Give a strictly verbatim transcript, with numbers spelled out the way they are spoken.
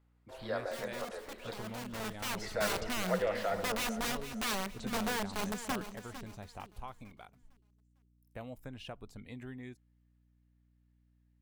Yesterday, like Ramon Mariano was which has been my dominant part ever since I stopped talking about him. Then we'll finish up with some injury news.